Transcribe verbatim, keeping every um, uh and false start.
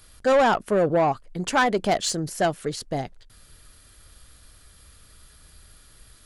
Go out for a walk and try to catch some self-respect.